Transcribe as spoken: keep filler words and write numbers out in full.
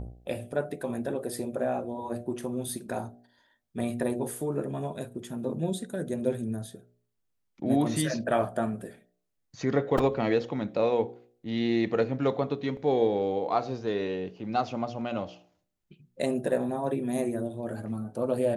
Es prácticamente lo que siempre hago, escucho música, me distraigo full, hermano, escuchando música, yendo al gimnasio. Me Uh, sí, concentra bastante. sí recuerdo que me habías comentado. Y, por ejemplo, ¿cuánto tiempo haces de gimnasio más o menos? Entre una hora y media, dos horas, hermano, todos los días.